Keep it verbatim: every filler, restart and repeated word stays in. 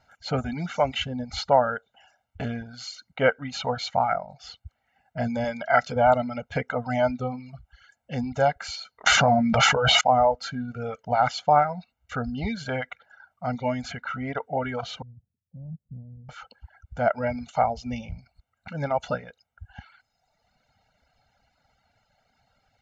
So the new function in start is get resource files. And then after that, I'm going to pick a random index from the first file to the last file. For music, I'm going to create an audio source of that random file's name, and then I'll play it.